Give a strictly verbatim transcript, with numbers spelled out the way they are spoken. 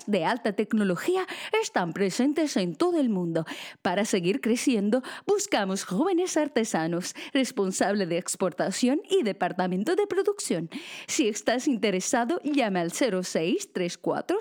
de alta tecnología están presentes en todo el mundo. Para seguir creciendo, buscamos jóvenes artesanos, responsable de exportación y departamento de producción. Si estás interesado, llame al cero seis tres cuatro